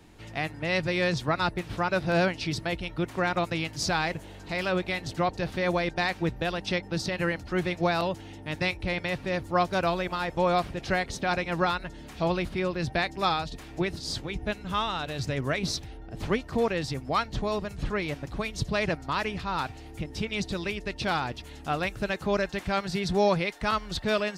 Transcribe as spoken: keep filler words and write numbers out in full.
And Merveilleur's run up in front of her, and she's making good ground on the inside. Halo again's dropped a fair way back, with Belichick the centre improving well. And then came F F Rocket, Ollie My Boy off the track starting a run. Holyfield is back last with Sweepin' Hard as they race three quarters in one twelve and three, and the Queen's Plate, A Mighty Heart, continues to lead the charge. A length and a quarter to Cumsy's War. Here comes Curlin's